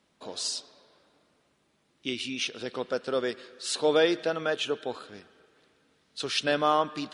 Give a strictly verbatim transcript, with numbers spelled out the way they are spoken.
kos. Ježíš řekl Petrovi, schovej ten meč do pochvy, což nemám pít